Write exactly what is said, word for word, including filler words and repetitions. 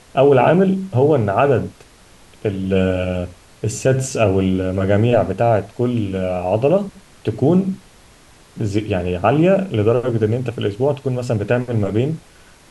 اول عامل هو ان عدد ال- السيتس او المجاميع بتاعه كل عضله تكون زي- يعني عاليه، لدرجه ان انت في الاسبوع تكون مثلا بتعمل ما بين